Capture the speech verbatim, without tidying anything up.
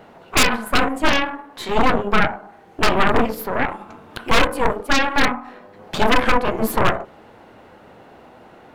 二十三家直营的美容会所，有九家呢皮肤科诊所。